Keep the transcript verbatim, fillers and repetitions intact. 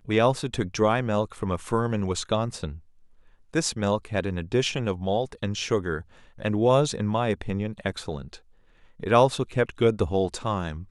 We also took dry milk from a firm in Wisconsin. This milk had an addition of malt and sugar and was, in my opinion, excellent. It also kept good the whole time.